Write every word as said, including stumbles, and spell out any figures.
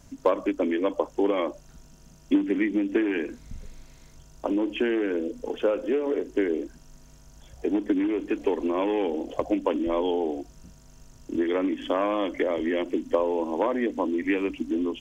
parte también la pastora, infelizmente anoche, o sea, ayer este, hemos tenido este tornado acompañado de granizada que había afectado a varias familias, destruyendo